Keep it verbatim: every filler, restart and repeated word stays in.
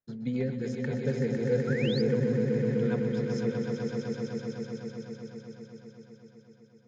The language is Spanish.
Sus vías de escape secretas decidieron proteger la posición.